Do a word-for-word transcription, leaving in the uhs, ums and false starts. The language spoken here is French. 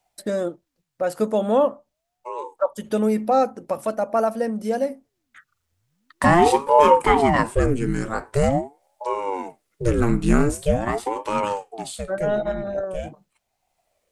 Parce que, parce que pour moi, alors, tu te t'ennuies pas, parfois t'as pas la flemme d'y aller. Quand j'ai même quand j'ai la flemme, je me rappelle de l'ambiance qui rajoute de ce que je me Euh, rappelle.